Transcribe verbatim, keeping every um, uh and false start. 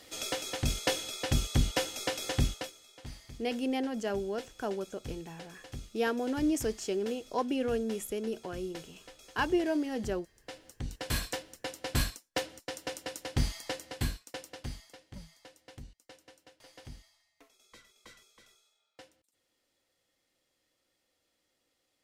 Ne gineno jawuoth kawuotho e ndara. Yamo nonyiso chieng' ni obiro nyise ni oinge. Abiro miyo jawuoth